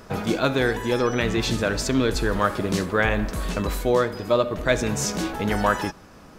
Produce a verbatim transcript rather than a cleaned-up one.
The other, the other organizations that are similar to your market and your brand. Number four, develop a presence in your market.